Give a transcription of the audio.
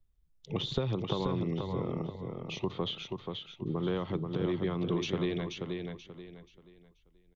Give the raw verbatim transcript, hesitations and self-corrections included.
والساحل طبعا آه، مشهور فشخ. أنا ليا واحد قريبي عنده شاليه هناك.